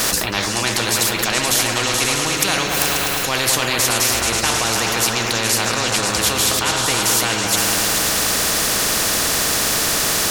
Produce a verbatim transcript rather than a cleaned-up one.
En algún momento les explicaremos, si no lo tienen muy claro, cuáles son esas etapas de crecimiento y desarrollo, esos updates al